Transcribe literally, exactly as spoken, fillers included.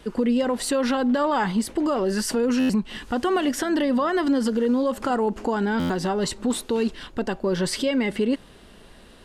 Курьеру все же отдала, испугалась за свою жизнь. Потом Александра Ивановна заглянула в коробку, она оказалась пустой. По такой же схеме аферист